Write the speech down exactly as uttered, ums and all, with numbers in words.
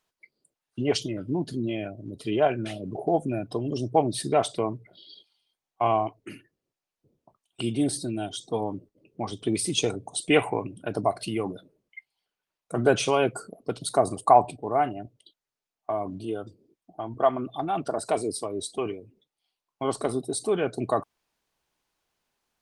внешнее, внутреннее, материальное, духовное, то нужно помнить всегда, что а, единственное, что может привести человека к успеху, это бхакти-йога. Когда человек, об этом сказано в Калки-Пуране, а, где а, Браман Ананта рассказывает свою историю. Он рассказывает историю о том, как